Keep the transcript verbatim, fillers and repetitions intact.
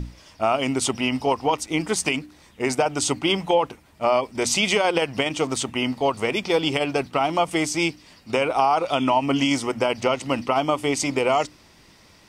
uh, in the Supreme Court. What's interesting is that the Supreme Court, uh, the C J I-led bench of the Supreme Court very clearly held that prima facie there are anomalies with that judgment. Prima facie there are